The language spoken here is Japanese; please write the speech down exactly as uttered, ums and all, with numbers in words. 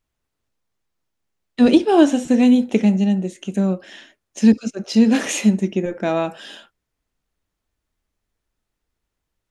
でも今はさすがにって感じなんですけど、それこそ中学生ん時とかは